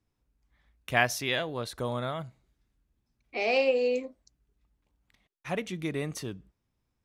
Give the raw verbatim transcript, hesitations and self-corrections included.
Cassia, what's going on? Hey. How did you get into